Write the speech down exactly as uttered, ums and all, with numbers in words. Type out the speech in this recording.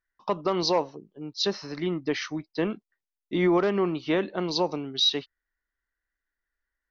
Ilaq-d anẓad nettat d Linda Swinton i yuran ungal Anẓad n Msek.